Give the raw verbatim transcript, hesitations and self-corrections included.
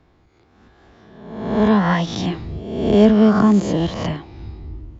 рахи первые концерты